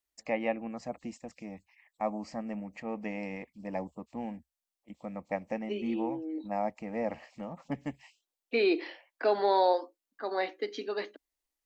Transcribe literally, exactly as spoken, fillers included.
que hay algunos artistas que abusan de mucho de, del autotune y cuando cantan en vivo, Sí, nada que ver, ¿no? sí, como, como este chico que está